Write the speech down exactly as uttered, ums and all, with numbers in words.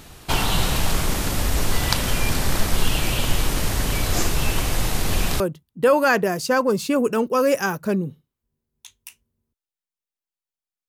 Daura da shagon Shehu Ɗan Ƙwarai a Kano.